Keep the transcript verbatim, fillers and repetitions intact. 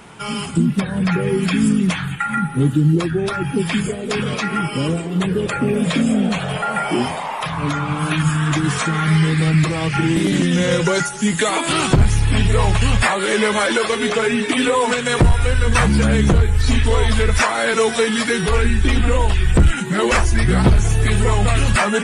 Downtown baby, making your boy pussy better than kaya I'm the crazy. बस्ती का आगे ले भाई लोग अभी कई किलो मैंने मामे में बचाए गच्ची को इधर फायर हो गई दे गोल्डी ब्रो मैं बस्ती का हस्ती ब्रो